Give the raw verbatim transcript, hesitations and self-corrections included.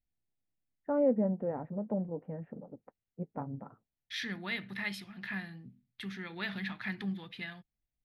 商业片对啊，什么动作片什么的，一般吧。是我也不太喜欢看，就是我也很少看动作片。